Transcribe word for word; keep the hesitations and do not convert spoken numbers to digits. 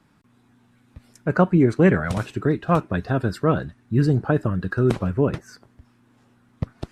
A couple years later I watched a great talk by Tavis Rudd, Using Python to Code by Voice.